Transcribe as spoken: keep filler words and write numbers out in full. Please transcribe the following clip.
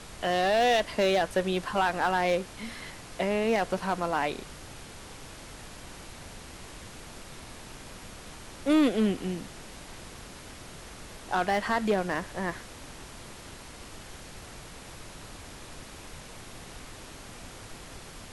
เออเธออยากจะมีพลังอะไรเอออยากจะทำอะไรอืมอืมอืมเอาได้ท่าเดียวนะอ่ะ